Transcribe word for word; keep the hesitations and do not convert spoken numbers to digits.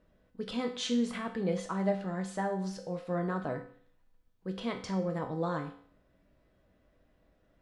We can't choose happiness either for ourselves or for another. We can't tell where that will lie.